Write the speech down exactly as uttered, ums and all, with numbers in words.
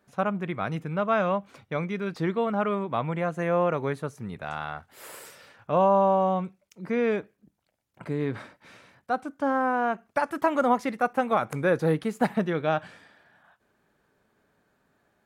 사람들이 많이 듣나봐요. 영디도 즐거운 하루 마무리하세요 라고 해주셨습니다. 어, 그, 그, 따뜻한, 따뜻한 거는 확실히 따뜻한 것 같은데, 저희 키스타 라디오가